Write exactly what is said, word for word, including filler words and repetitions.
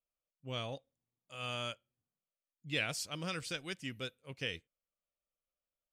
Well, uh, yes, I'm one hundred percent with you, but okay.